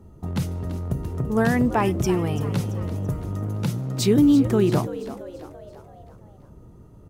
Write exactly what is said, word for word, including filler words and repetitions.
Learn by doing. 十人十色。